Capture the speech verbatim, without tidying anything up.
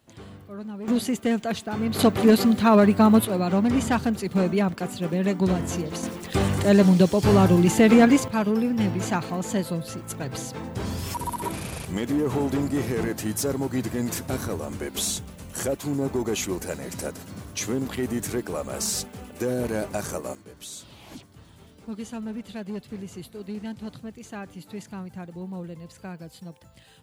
კორონავირუსის დელტა შტამი მსოფლიოს მთავარი გამოწვევა, რომელიც სახელმწიფოები ამკაცრებენ რეგულაციებს. ტელემუნდო პოპულარული სერიალის ფარული ვნების ახალ სეზონს იწყებს. Media Holding-ი ჰერეთი წარმოგიდგენთ ახალ ამბებს. ხათუნა გოგაშვილთან ერთად ჩვენ ვყიდით რეკლამას და არა ახალ ამბებს. მოგესალმებით რადიო თბილისის სტუდიიდან თოთხმეტი საათისთვის განვითარებულ მოვლენებს გააგაცნობთ.